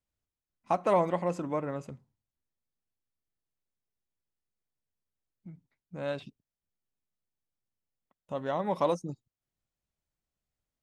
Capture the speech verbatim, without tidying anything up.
حتى لو هنروح راس البر مثلا. ماشي. طب يا عم خلاص.